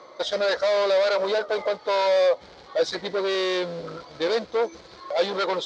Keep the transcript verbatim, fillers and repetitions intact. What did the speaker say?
La zona ha dejado la vara muy alta en cuanto a ese tipo de, de eventos. Hay un reconocimiento